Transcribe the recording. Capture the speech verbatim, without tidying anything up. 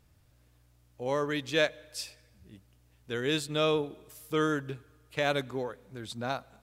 or reject. There is no third category. There's not